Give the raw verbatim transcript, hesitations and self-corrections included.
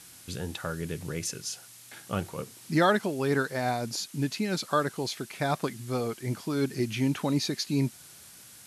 and targeted races, unquote. The article later adds, Natina's articles for Catholic Vote include a June twenty sixteen